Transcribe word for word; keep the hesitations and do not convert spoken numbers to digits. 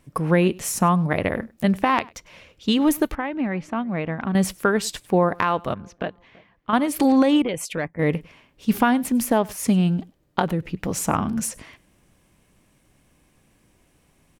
great songwriter. In fact, he was the primary songwriter on his first four albums, but on his latest record, he finds himself singing other people's songs.